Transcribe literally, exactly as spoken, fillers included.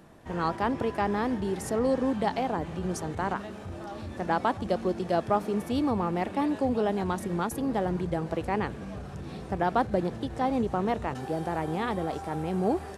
kenalkan perikanan di seluruh daerah di Nusantara. Terdapat tiga puluh tiga provinsi memamerkan keunggulannya masing-masing dalam bidang perikanan. Terdapat banyak ikan yang dipamerkan, diantaranya adalah ikan Nemo,